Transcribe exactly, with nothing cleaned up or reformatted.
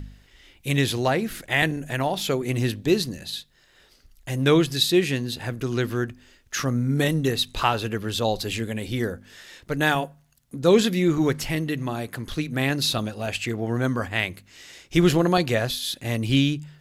in his life and, and also in his business. And those decisions have delivered tremendous positive results, as you're going to hear. But now, those of you who attended my Complete Man Summit last year will remember Hank. He was one of my guests, and he